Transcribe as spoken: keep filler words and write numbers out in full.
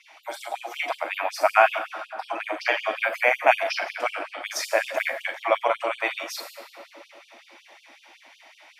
In questo conflitto parliamo stamani con Eugenio Trema, ricercatore all'Università di Trento e collaboratore dell'I S P.